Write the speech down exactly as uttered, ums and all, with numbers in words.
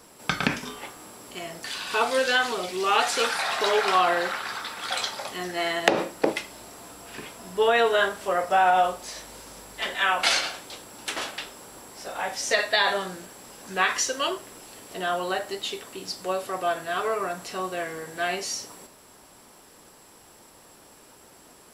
and cover them with lots of cold water, and then boil them for about an hour. So I've set that on maximum, and I will let the chickpeas boil for about an hour or until they're nice